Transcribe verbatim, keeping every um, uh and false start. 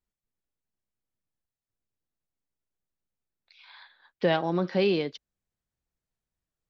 对，我们可以